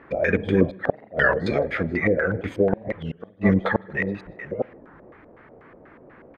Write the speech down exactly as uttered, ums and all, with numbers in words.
It absorbs carbon dioxide from the air to form calcium carbonate.